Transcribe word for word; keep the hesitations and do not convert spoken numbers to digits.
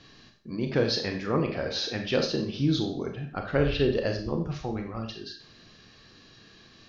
Nikos Andronikos and Justin Heazlewood are credited as non-performing writers.